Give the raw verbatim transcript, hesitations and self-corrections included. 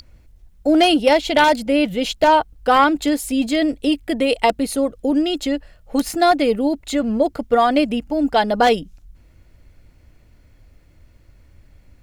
उ'नें यशराज दे रिश्ता काम च सीजन इक दे एपिसोड उन्नी च हुस्ना दे रूप च मुक्ख परौह्‌ने दी भूमका नभाई।